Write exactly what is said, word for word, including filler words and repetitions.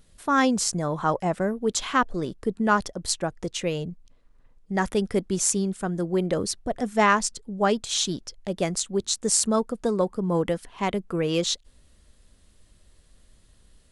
Fine snow, however, which happily could not obstruct the train. Nothing could be seen from the windows but a vast white sheet against which the smoke of the locomotive had a grayish